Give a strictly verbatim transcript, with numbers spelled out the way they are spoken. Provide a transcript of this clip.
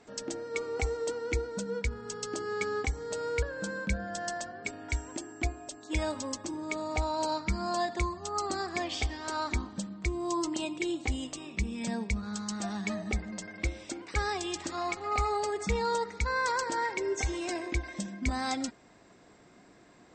有过多少不眠的夜晚，抬头就看见满